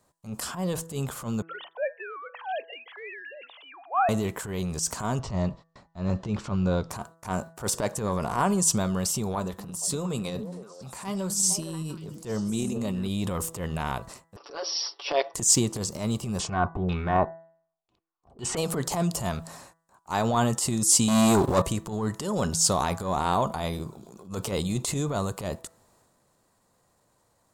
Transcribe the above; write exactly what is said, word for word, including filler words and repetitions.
and kind of think from the why they're creating this content, and then think from the co- perspective of an audience member and see why they're consuming it, and kind of see if they're meeting a need or if they're not. Let's check to see if there's anything that's not being met. The same for Temtem. I wanted to see what people were doing, so I go out, I look at YouTube, I look at